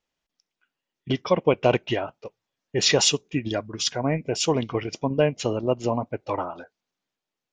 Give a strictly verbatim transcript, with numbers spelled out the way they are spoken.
Il corpo è tarchiato e si assottiglia bruscamente solo in corrispondenza della zona pettorale.